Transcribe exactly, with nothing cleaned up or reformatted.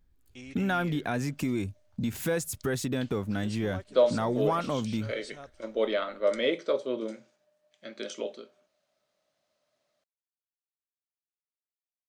Nnamdi Azikiwe, the first president of Nigeria. Dan nou one of the... geef ik een body aan waarmee ik dat wil doen. En tenslotte